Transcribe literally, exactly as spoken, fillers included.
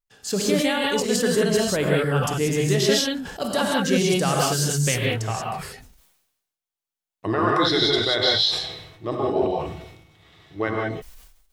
So here now is Mister Dennis Prager on today's edition of Doctor James Dobson's Family Talk. America's at its best, number one, when